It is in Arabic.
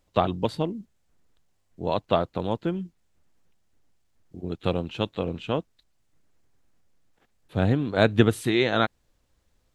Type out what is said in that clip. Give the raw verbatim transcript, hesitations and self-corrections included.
اقطع البصل واقطع الطماطم وطرنشات طرنشات. فاهم قد بس ايه انا